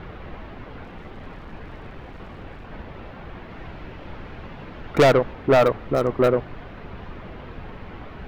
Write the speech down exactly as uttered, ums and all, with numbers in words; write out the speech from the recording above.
Claro, claro, claro, claro.